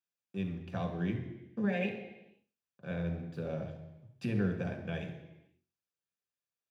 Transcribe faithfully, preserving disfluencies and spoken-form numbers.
in Calgary Right. and uh, dinner that night.